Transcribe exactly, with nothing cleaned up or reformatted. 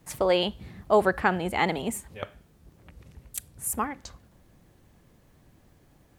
successfully overcome these enemies. Yep. Smart.